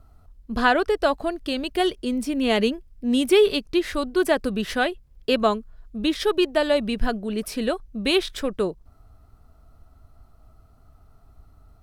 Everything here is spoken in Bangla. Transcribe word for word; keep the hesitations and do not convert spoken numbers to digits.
ভারতে তখন কেমিক্যাল ইঞ্জিনিয়ারিং নিজেই একটি সদ্যোজাত বিষয় এবং বিশ্ববিদ্যালয় বিভাগগুলি ছিল বেশ ছোট।